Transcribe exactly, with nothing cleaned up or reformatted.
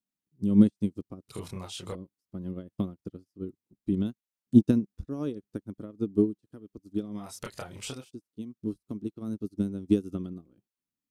nieumyślnych wypadków naszego wspaniałego iPhone'a, który sobie kupimy. I ten projekt tak naprawdę był ciekawy pod wieloma aspektami. Przede wszystkim był skomplikowany pod względem wiedzy domenowej.